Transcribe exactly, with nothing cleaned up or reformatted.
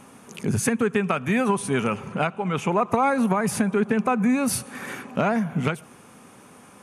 Quer dizer, cento e oitenta dias, ou seja, ela começou lá atrás, vai cento e oitenta dias, né? Já